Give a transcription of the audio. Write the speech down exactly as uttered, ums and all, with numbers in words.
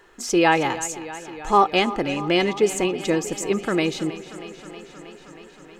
C I S. Paul Anthony manages Saint Joseph's information